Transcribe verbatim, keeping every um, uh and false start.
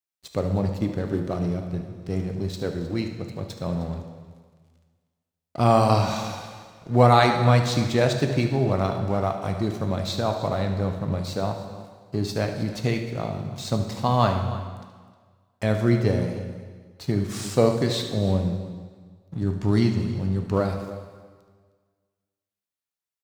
But I want to keep everybody up to date at least every week with what's going on. Uh, what I might suggest to people, what I, what I do for myself, what I am doing for myself, is that you take um, some time every day to focus on your breathing, on your breath.